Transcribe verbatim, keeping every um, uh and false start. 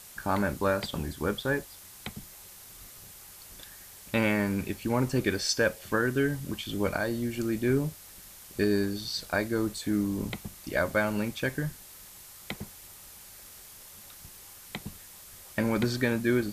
comment blast on these websites. And if you want to take it a step further, which is what I usually do, is I go to the outbound link checker, and what this is going to do is